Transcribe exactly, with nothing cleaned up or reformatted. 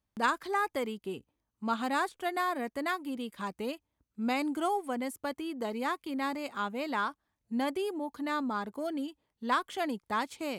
દાખલા તરીકે, મહારાષ્ટ્રના રત્નાગિરી ખાતે, મેન્ગ્રોવ વનસ્પતિ દરિયાકિનારે આવેલા નદીમુખના માર્ગોની લાક્ષણિકતા છે.